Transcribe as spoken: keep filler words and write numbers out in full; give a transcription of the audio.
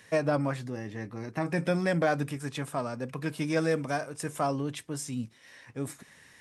É da morte do Ed agora. Eu tava tentando lembrar do que que você tinha falado. É porque eu queria lembrar. Você falou, tipo assim. Eu